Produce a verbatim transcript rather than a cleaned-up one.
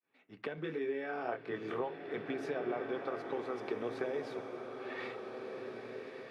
Y cambia la idea a que el rock empiece a hablar de otras cosas que no sea eso.